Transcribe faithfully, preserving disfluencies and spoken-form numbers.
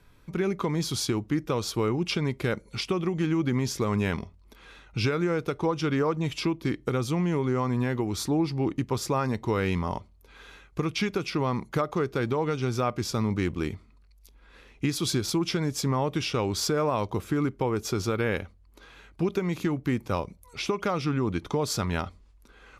Prilikom Isus je upitao svoje učenike što drugi ljudi misle o njemu. Želio je također i od njih čuti razumiju li oni njegovu službu i poslanje koje je imao. Pročitat ću vam kako je taj događaj zapisan u Bibliji. Isus je s učenicima otišao u sela oko Filipove Cezareje. Putem ih je upitao, što kažu ljudi, tko sam ja?